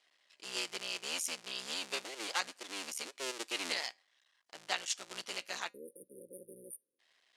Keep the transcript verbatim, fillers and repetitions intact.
ඒදිනේදී සිඩ්නීහි වෙබලි අධිකරණය විසින් තීන්දුව කෙරිණ. ධනුෂ්ක ගුණතිලක හට